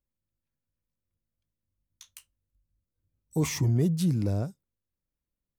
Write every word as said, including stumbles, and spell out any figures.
oṣù méjìlá